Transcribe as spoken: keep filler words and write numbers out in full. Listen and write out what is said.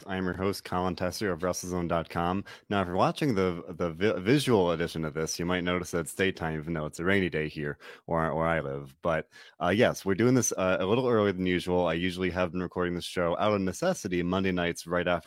I am your host, Colin Tester of WrestleZone dot com. Now, if you're watching the the vi visual edition of this, you might notice that it's daytime, even though it's a rainy day here where, where I live. But uh, yes, we're doing this uh, a little earlier than usual. I usually have been recording this show out of necessity Monday nights right after